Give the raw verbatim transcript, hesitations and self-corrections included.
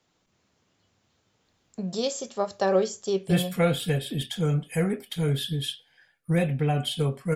десять во второй степени